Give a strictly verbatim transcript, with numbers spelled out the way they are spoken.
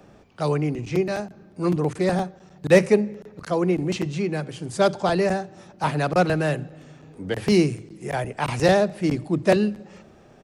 قوانين تجينا ننظروا فيها، لكن القوانين مش تجينا باش نصادقوا عليها. احنا برلمان فيه يعني احزاب، فيه كتل،